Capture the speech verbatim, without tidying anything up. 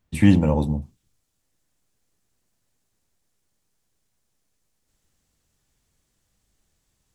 utilise malheureusement.